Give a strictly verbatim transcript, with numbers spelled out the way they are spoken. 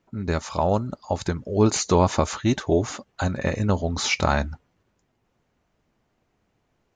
der Frauen auf dem Ohlsdorfer Friedhof ein Erinnerungsstein.